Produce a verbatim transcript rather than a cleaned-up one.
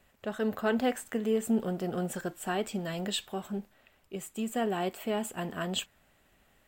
Doch im Kontext gelesen und in unsere Zeit hineingesprochen, ist dieser Leitvers ein Ansporn,